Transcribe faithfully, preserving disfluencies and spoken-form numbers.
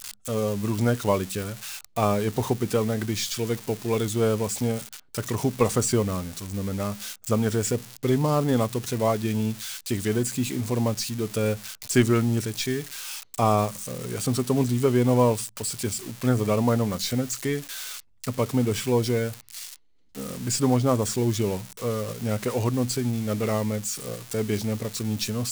v různé kvalitě a je pochopitelné, když člověk popularizuje vlastně tak trochu profesionálně. To znamená, zaměřuje se primárně na to převádění těch vědeckých informací do té civilní řeči. A já jsem se tomu dříve věnoval v podstatě úplně zadarmo, jenom nadšenecky. A pak mi došlo, že by si to možná zasloužilo nějaké ohodnocení nad rámec té běžné pracovní činnosti.